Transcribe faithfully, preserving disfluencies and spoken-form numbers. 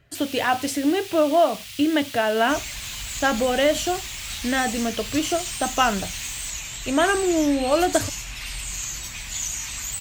Στο ότι από τη στιγμή που εγώ είμαι καλά, θα μπορέσω να αντιμετωπίσω τα πάντα. Η μάνα μου όλα τα χρόνια